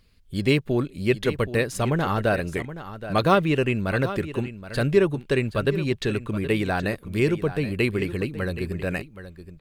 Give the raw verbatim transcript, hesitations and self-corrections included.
இதேபோல் இயற்றப்பட்ட சமண ஆதாரங்கள் மகாவீரரின் மரணத்திற்கும் சந்திரகுப்தரின் பதவியேற்றலுக்கும் இடையிலான வேறுபட்ட இடைவெளிகளை வழங்குகின்றன.